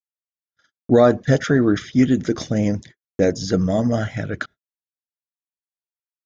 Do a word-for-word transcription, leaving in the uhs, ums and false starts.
Rod Petrie refuted the claim that Zemmama had a